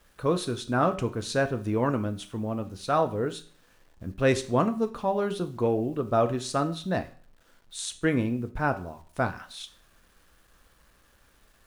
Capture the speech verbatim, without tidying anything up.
Croesus now took a set of the ornaments from one of the salvers and placed one of the collars of gold about his son's neck, springing the padlock fast.